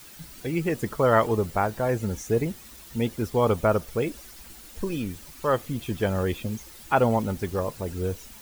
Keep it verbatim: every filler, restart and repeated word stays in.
Are you here to clear out all the bad guys in the city? Make this world a better place? Please, for our future generations, I don't want them to grow up like this.